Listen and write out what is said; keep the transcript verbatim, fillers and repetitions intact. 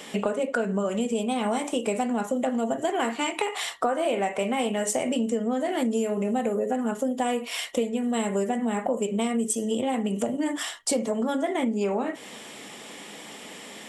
Có thể cởi mở như thế nào á, thì cái văn hóa phương Đông nó vẫn rất là khác á. Có thể là cái này nó sẽ bình thường hơn rất là nhiều nếu mà đối với văn hóa phương Tây. Thế nhưng mà với văn hóa của Việt Nam thì chị nghĩ là mình vẫn truyền thống hơn rất là nhiều á.